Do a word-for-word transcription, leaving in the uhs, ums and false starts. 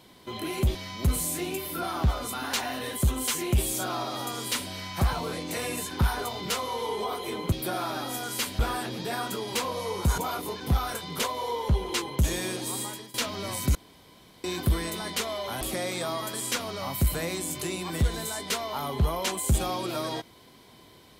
We'll see flaws, my attitude seesaws. How it ends, I don't know. Walking with God, sliding down the road, wife a pot of gold. This is secret, I'm chaos, I face demons, I roll solo.